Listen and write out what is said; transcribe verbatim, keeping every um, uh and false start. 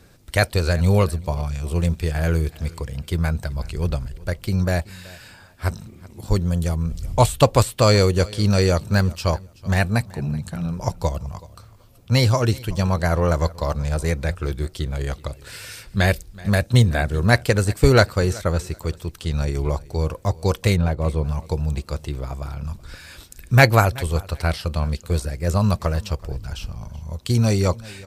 kétezer-nyolcban az olimpia előtt, mikor én kimentem, aki oda megy Pekingbe, hát hogy mondjam, azt tapasztalja, hogy a kínaiak nem csak mernek kommunikálni, hanem akarnak. Néha alig tudja magáról levakarni az érdeklődő kínaiakat. Mert, mert mindenről megkérdezik, főleg ha észreveszik, hogy tud kínaiul, akkor, akkor tényleg azonnal kommunikatívvá válnak. Megváltozott a társadalmi közeg, ez annak a lecsapódása. A kínaiak